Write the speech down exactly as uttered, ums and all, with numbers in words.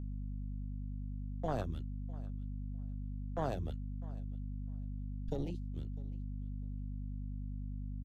fireman, fireman, fireman, fireman, fireman, policeman, policeman,